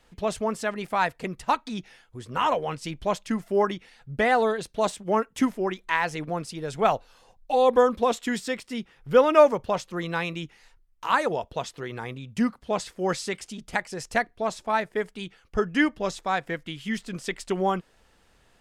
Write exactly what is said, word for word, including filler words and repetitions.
plus one seventy-five. Kentucky, who's not a one seed, plus two forty. Baylor is plus one, two forty as a one seed as well. Auburn plus two sixty. Villanova plus three ninety. Iowa plus three ninety, Duke plus four sixty, Texas Tech plus five fifty, Purdue plus five fifty, Houston six to one.